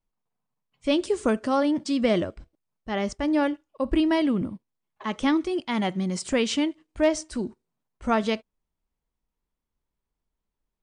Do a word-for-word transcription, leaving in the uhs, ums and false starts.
Thank you for calling Develop. Para español, oprima el uno. Accounting and Administration, press two. Project